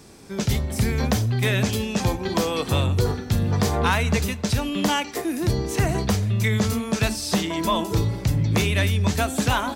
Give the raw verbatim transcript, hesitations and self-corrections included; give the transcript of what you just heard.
익숙한 모어愛だけじゃなくて暮らしも未来も重